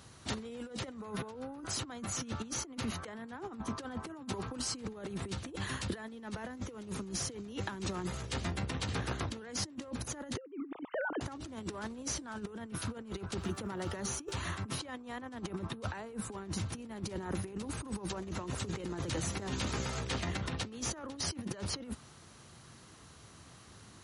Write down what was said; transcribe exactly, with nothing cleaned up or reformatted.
Ny lohatenim-baovao tsy maintsy hisy ny fifidianana amin'ity taona telo amby roapolo sy roa arivo ity raha ny nambarany teo anivon'ny seny androany. Noraisin'ireo mpitsara teo tampony androany sy nanoloana ny filohan'ny Repoblika Malagasy ny fianianana Andriamatoa Ay Voandritina Andrianarivelo filoha-baovoan'ny Banky Fonden'i Madagasikara. Misa roa sy fijato sy arivo